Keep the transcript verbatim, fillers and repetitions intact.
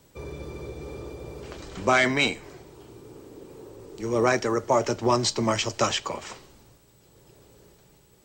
By me. You will write a report at once to Marshal Tashkov.